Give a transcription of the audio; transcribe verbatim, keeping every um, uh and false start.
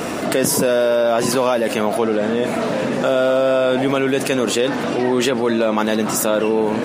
كاس عزيز وغالي كما نقولوا لهنا. اليوم الولاد كانوا رجال وجابوا معنا الانتصار.